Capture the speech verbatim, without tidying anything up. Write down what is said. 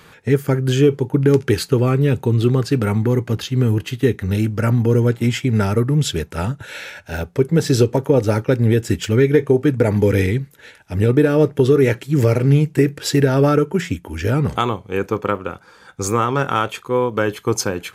Je fakt, že pokud jde o pěstování a konzumaci brambor, patříme určitě k nejbramborovatějším národům světa. Pojďme si zopakovat základní věci. Člověk jde koupit brambory a měl by dávat pozor, jaký varný typ si dává do košíku, že ano? Ano, je to pravda. Známe Ačko, Bčko, Cčko.